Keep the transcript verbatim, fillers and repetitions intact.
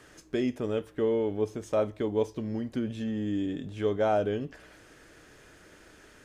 Respeito, né? Porque eu- você sabe que eu gosto muito de, de jogar Aran.